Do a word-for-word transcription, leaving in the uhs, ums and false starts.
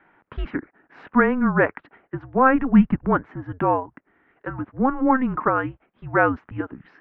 Peter, sprang erect, as wide awake at once as a dog, and with one warning cry he roused the others.